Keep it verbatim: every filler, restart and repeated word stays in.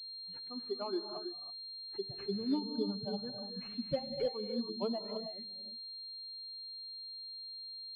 Quand c'est dans le temps, c'est à ce moment que j'interviens comme une super héroïne relationnelle